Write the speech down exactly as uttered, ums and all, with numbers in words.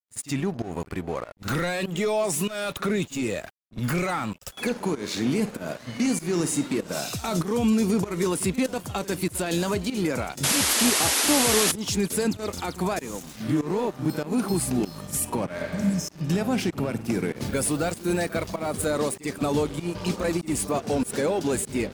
любого прибора. Грандиозное открытие! Грант. Какое же лето без велосипеда? Огромный выбор велосипедов от официального дилера. Детский оптово-розничный центр «Аквариум». Бюро бытовых услуг «Скорая». Для вашей квартиры. Государственная корпорация Ростехнологии и правительство Омской области